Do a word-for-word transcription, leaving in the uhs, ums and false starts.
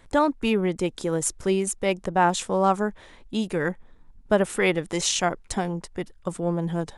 "Don't be ridiculous, please," begged the bashful lover, eager, but afraid of this sharp-tongued bit of womanhood.